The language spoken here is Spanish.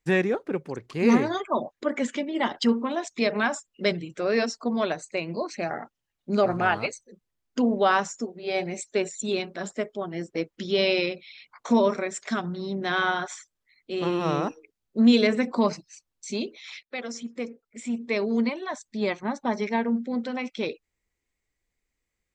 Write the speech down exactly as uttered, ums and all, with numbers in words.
¿En serio? ¿Pero por qué? Claro, porque es que mira, yo con las piernas, bendito Dios, como las tengo, o sea, Ajá. normales, tú vas, tú vienes, te sientas, te pones de pie, corres, caminas, eh, Ajá. miles de cosas, ¿sí? Pero si te, si te unen las piernas, va a llegar un punto en el que